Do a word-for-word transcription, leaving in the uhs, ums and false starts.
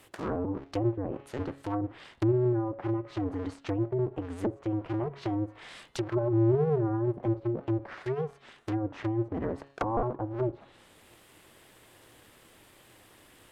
through dendrites and to form new neural connections and to strengthen existing connections, to grow new neurons and to increase neurotransmitters, all of which